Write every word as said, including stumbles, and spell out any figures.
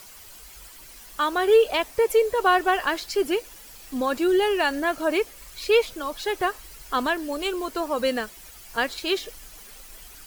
আমার এই একটা চিন্তা বারবার আসছে যে মডিউলার রান্নাঘরের শেষ নকশাটা আমার মনের মতো হবে না, আর শেষ